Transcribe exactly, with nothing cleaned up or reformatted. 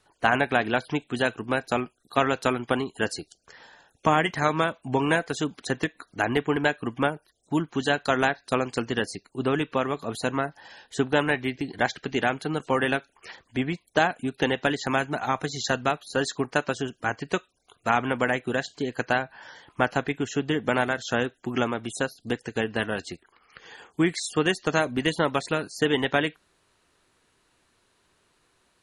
धानका लागि लक्ष्मी पूजाको रूपमा चल कर्ल चलन पनि रचे। पहाडी ठाउँमा बोङ्ना तसु क्षत्रिक धान्य पूर्णिमाको रूपमा कुल पूजा कर्ला चलन चल्ती रचे। उधौली पर्वको अवसरमा शुभकामना दिँदै राष्ट्रपति रामचन्द्र पौडेलक विविधतायुक्त नेपाली समाजमा आपसी सद्भाव सहिष्णुता तसु भातृत्व भावना बढाएको राष्ट्रिय एकतामा थपेको सुदृढ बनाला सहयोग पुग्लामा विश्वास व्यक्त गरिँदै रचे। उही स्वदेश तथा विदेशमा बस्ला सेवे नेपाली